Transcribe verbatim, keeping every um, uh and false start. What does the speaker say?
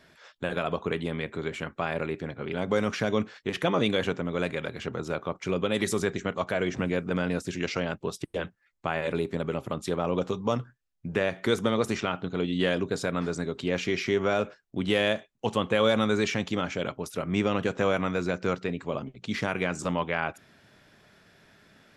legalább akkor egy ilyen mérkőzésen pályára lépjenek a világbajnokságon, és Camavinga esete meg a legérdekesebb ezzel kapcsolatban. Egyrészt azért is, mert akár ő is megérdemelni azt is, hogy a saját posztján pályára lépjen ebben a francia válogatottban, de közben meg azt is látnunk el, hogy ugye Lucas Hernándeznek a kiesésével, ugye ott van Theo Hernández, és senki más erre a posztra. Mi van, hogyha Theo Hernándezzel történik valami? Kisárgázza magát,